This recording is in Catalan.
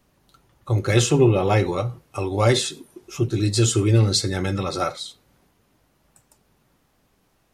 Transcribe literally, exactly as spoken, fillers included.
Com que és soluble a l'aigua, el guaix s'utilitza sovint en l'ensenyament de les arts.